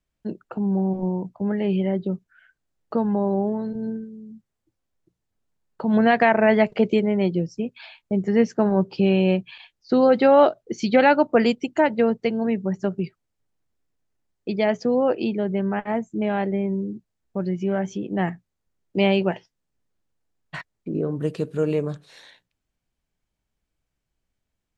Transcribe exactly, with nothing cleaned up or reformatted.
como, ¿cómo le dijera yo? Como un, como una garra ya que tienen ellos, ¿sí? Entonces, como que subo yo, si yo le hago política, yo tengo mi puesto fijo. Y ya subo y los demás me valen, por decirlo así, nada, me da igual. Y hombre, qué problema.